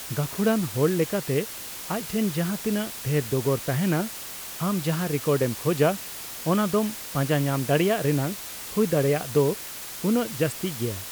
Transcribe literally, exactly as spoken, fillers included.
ᱜᱟᱹᱠᱷᱩᱲᱟᱱ ᱦᱚᱲ ᱞᱮᱠᱟᱛᱮ, ᱟᱡ ᱴᱷᱮᱱ ᱡᱟᱦᱟᱸ ᱛᱤᱱᱟᱹᱜ ᱰᱷᱮᱨ ᱰᱚᱜᱚᱨ ᱛᱟᱦᱮᱱᱟ, ᱟᱢ ᱡᱟᱦᱟᱸ ᱨᱮᱠᱚᱨᱰ ᱮᱢ ᱠᱷᱚᱡᱟ ᱚᱱᱟ ᱫᱚᱢ ᱯᱟᱸᱡᱟ ᱧᱟᱢ ᱫᱟᱲᱮᱭᱟᱜ ᱨᱮᱱᱟᱜ ᱦᱩᱭ ᱫᱟᱲᱮᱭᱟᱜ ᱫᱚ ᱩᱱᱟᱹᱜ ᱡᱟᱹᱥᱛᱤ ᱜᱮᱭᱟ ᱾